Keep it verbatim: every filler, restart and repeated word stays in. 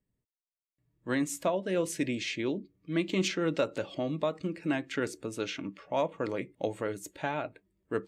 Reinstall the L C D Shield, making sure that the Home button connector is positioned properly over its pad.